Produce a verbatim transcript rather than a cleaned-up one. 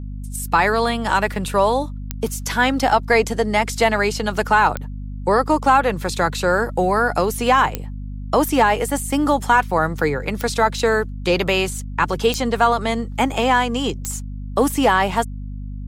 Spiraling out of control? It's time to upgrade to the next generation of the cloud. Oracle Cloud Infrastructure, or O C I. O C I is a single platform for your infrastructure, database, application development, and A I needs. O C I has